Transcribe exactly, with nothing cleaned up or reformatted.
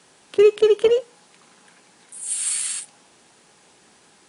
キリキリキリ。